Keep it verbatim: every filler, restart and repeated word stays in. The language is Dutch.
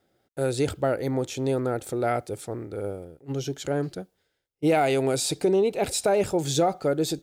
uh, zichtbaar emotioneel na het verlaten van de onderzoeksruimte. Ja, jongens, ze kunnen niet echt stijgen of zakken. Dus het